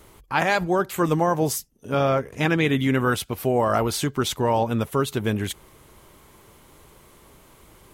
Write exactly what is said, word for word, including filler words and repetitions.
I have worked for the Marvel's uh, animated universe before. I was Super Skrull in the first Avengers.